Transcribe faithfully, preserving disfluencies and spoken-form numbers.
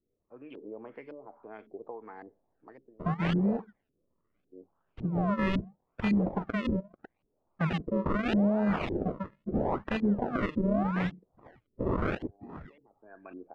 ứng dụng vô mấy cái kế hoạch của tôi mà marketing. Mình